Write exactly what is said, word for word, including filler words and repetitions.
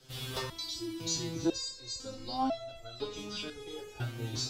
So you can see this is the line that we're looking through here, and these